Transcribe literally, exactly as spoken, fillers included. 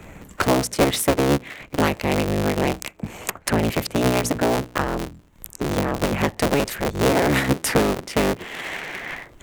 close to your city. Like I remember like twenty, fifteen years ago, um, yeah, we had to wait for a year to, to